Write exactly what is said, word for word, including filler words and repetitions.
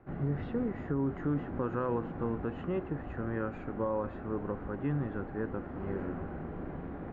Я все еще учусь, пожалуйста, уточните, в чем я ошибалась, выбрав один из ответов ниже.